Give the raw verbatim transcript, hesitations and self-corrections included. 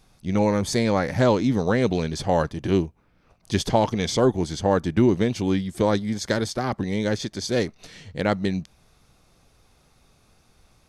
You know what I'm saying? Like, hell, even rambling is hard to do. Just talking in circles is hard to do. Eventually, you feel like you just got to stop or you ain't got shit to say. And I've been